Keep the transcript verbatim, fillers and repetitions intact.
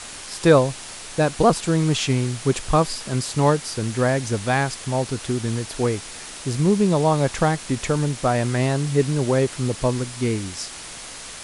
Still, that blustering machine, which puffs and snorts and drags a vast multitude in its wake, is moving along a track determined by a man hidden away from the public gaze.